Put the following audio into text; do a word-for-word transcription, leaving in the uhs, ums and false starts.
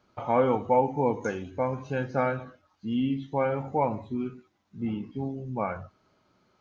好友包括北方谦三、吉川晃之、李宗满。